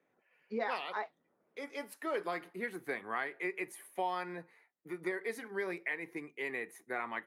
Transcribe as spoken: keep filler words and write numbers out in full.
Yeah, no, I, it, it's good. Like, here's the thing, right? It, it's fun. There isn't really anything in it that I'm like,